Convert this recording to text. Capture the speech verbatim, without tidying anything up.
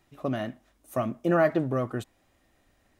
Clement from Interactive Brokers.